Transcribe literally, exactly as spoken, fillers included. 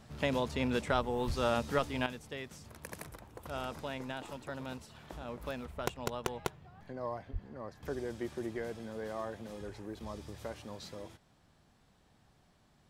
paintball team that travels uh, throughout the United States, uh, playing national tournaments. Uh, we play on the professional level. You know, I, you know, I figured it'd be pretty good. You know, they are. You know, there's a reason why they're professionals. So.